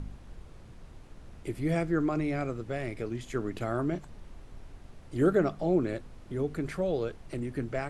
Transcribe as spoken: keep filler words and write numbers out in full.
if you have your money out of the bank, at least your retirement, you're going to own it, you'll control it, and you can back